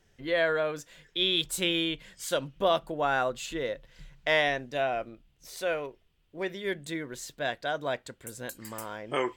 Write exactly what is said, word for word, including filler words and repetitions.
Yarrows, E T, some buck wild shit. And um, so, with your due respect, I'd like to present mine. Oh,